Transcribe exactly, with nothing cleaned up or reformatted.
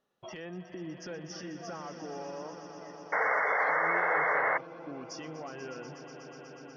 天地正气炸锅，烹饪法五经完人。